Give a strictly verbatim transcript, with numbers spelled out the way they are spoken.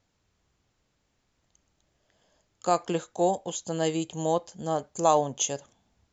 как легко установить мод на тлаунчер